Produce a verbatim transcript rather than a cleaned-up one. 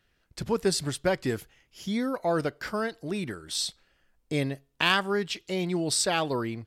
To put this in perspective, here are the current leaders in average annual salary